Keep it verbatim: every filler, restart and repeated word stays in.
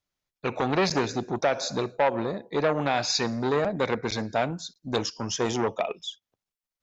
El Congrés dels Diputats del poble era una assemblea de representants dels consells locals.